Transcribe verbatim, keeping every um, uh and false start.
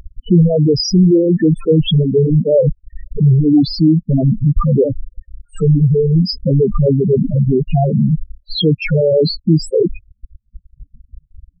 He had this singular good fortune of getting back, and he received from the public for the hands of the president of the Academy, Sir Charles Eastlake.